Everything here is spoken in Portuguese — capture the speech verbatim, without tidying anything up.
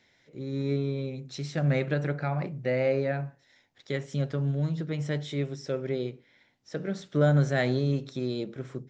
e te chamei para trocar uma ideia, porque assim eu tô muito pensativo sobre sobre uns planos aí que pro, fu-